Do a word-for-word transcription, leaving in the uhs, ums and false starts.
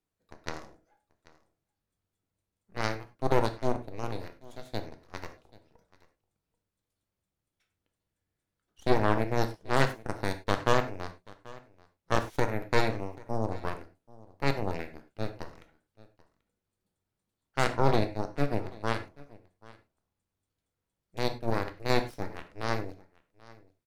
Näin todella Turku-Norjan sisällä siellä oli myös naisprofeetta Hanna Asserin peiluun kuuluvan Penuelin tytär. Hän oli jo hyvin vanha. Niin tuon neitsenä nainen